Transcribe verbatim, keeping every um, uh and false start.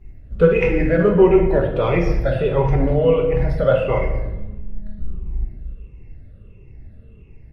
Dydych chi ddim yn bod yn gwrtaeth, felly awch yn ôl i'r hystafellwydd.